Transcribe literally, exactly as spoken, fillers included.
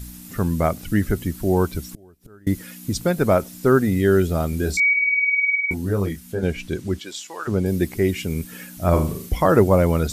from about three fifty-four to four thirty. He spent about thirty years on this, really finished it, which is sort of an indication of part of what I want to